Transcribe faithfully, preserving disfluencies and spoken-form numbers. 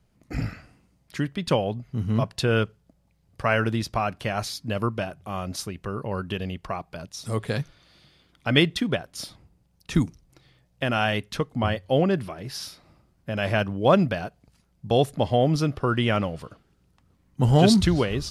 truth be told, mm-hmm. up to prior to these podcasts, never bet on Sleeper or did any prop bets. Okay. I made two bets. Two. And I took my own advice, and I had one bet, both Mahomes and Purdy on over. Mahomes? Just two ways.